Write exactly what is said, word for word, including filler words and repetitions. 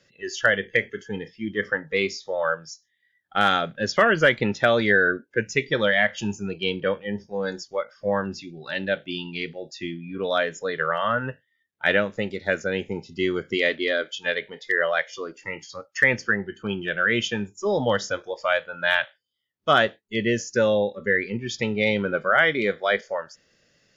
is try to pick between a few different base forms. Uh, as far as I can tell, your particular actions in the game don't influence what forms you will end up being able to utilize later on. I don't think it has anything to do with the idea of genetic material actually trans transferring between generations. It's a little more simplified than that, but it is still a very interesting game, and the variety of life forms